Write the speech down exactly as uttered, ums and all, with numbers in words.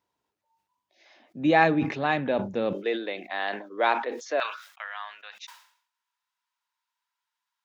The ivy climbed up the building and wrapped itself around the child.